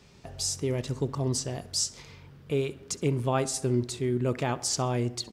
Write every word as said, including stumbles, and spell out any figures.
theoretical concepts, it invites them to look outside